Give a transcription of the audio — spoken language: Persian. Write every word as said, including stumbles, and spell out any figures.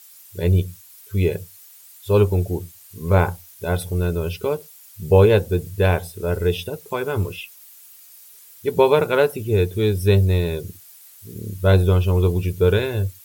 یعنی توی سوال کنکور و درس خوندن دانشگاه باید به درس و رشتت پایبند باشی. یه باور غلطی که توی ذهن بعضی دانش آموزا وجود داره